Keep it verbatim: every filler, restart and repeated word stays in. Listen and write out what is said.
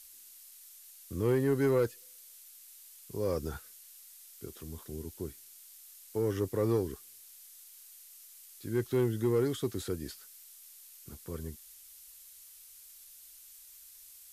Но и не убивать. Ладно. Петр махнул рукой. Позже продолжу. Тебе кто-нибудь говорил, что ты садист? Напарник